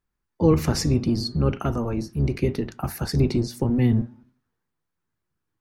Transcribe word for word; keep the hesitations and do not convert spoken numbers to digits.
All facilities not otherwise indicated are facilities for men.